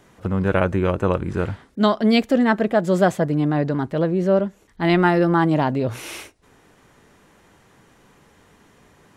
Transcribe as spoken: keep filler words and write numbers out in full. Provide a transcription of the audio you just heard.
Pnúť rádio a televízor. No, niektorí napríklad zo zásady nemajú doma televízor a nemajú doma ani rádio.